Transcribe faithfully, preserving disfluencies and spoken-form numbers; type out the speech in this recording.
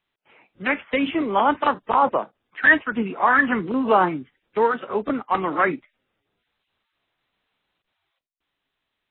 Next station, Montauk Baba. Transfer to the orange and blue lines. Doors open on the right.